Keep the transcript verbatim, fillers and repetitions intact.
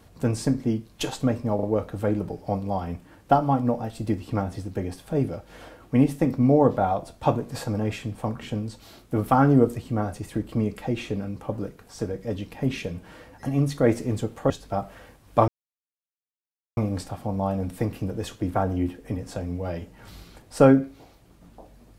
than simply just making our work available online. That might not actually do the humanities the biggest favour. We need to think more about public dissemination functions, the value of the humanities through communication and public civic education, and integrate it into a process about bunging stuff online and thinking that this will be valued in its own way. So